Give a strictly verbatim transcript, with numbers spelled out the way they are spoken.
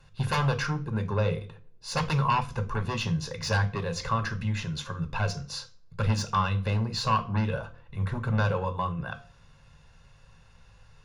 He found a troop in the glade, supping off the provisions exacted as contributions from the peasants, but his eye vainly sought Rita and Cucumetto among them.